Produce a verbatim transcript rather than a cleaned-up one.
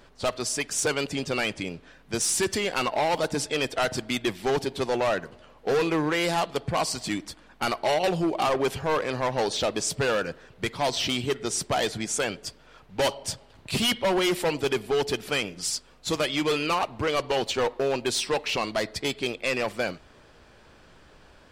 Chapter six, seventeen to nineteen. The city and all that is in it are to be devoted to the Lord. Only Rahab the prostitute and all who are with her in her house shall be spared, because she hid the spies we sent. But keep away from the devoted things, so that you will not bring about your own destruction by taking any of them.